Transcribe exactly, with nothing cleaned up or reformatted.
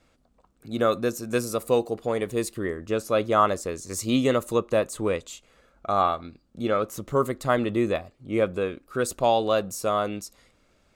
you know, this this is a focal point of his career, just like Giannis is. Is he going to flip that switch? Um, you know, it's the perfect time to do that. You have the Chris Paul-led Suns.